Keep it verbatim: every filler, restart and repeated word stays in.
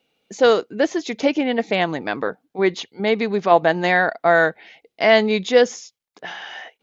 so this is you're taking in a family member, which maybe we've all been there, or and you just